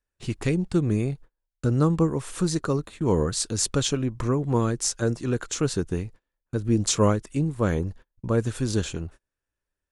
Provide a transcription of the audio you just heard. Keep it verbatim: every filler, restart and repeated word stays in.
he came to me a number of physical cures, especially bromides and electricity, had been tried in vain by the physician.